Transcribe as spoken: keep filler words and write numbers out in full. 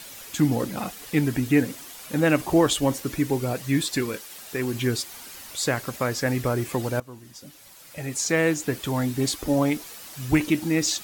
to Morgoth in the beginning. And then, of course, once the people got used to it, they would just sacrifice anybody for whatever reason. And it says that during this point, wickedness